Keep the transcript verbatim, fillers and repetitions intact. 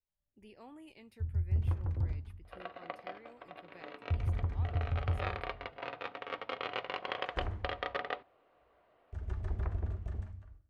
The only interprovincial bridge between Ontario and Quebec east of Ottawa is located.